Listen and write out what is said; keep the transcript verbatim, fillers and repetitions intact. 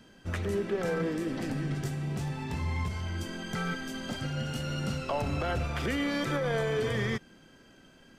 Day. On that clear day.